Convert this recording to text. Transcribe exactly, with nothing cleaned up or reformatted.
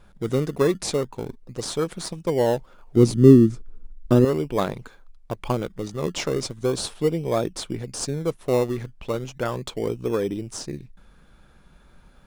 Within the great circle the surface of the wall was smooth, utterly blank. Upon it was no trace of those flitting lights we had seen before we had plunged down toward the radiant sea.